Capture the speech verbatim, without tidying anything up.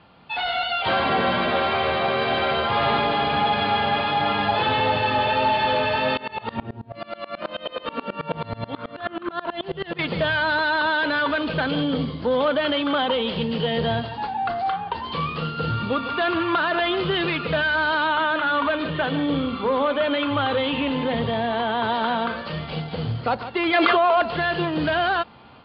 போதனை மறைகின்றதா? புத்தன் மறைந்து விட்டான், அவன் தன் போதனை மறைகின்றதா? சத்தியம் தோற்றதுண்டா?